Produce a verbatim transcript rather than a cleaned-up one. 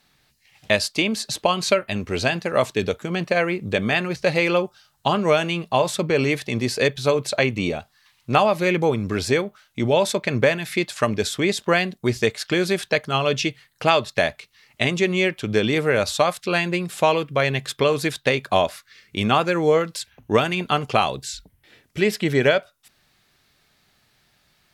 As Team's sponsor and presenter of the documentary The Man with the Halo, On Running also believed in this episode's idea. Now available in Brazil, you also can benefit from the Swiss brand with the exclusive technology CloudTech, engineered to deliver a soft landing followed by an explosive takeoff. In other words, running on clouds. Please give it up